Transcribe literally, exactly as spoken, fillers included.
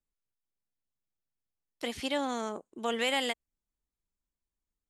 Prefiero volver a la...